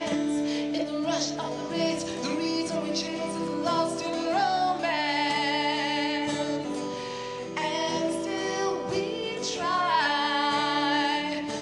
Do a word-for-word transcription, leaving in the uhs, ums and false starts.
In the rush of the race, the reeds or chains is lost in romance, and still we try.